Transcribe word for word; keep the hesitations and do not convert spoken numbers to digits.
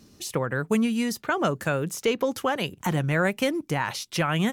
order when you use promo code staple twenty at american dash giant